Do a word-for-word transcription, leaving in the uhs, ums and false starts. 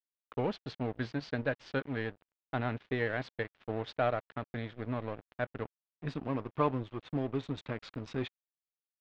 course, for small business, and that's certainly a, an unfair aspect for startup companies with not a lot of capital. Isn't one of the problems with small business tax concessions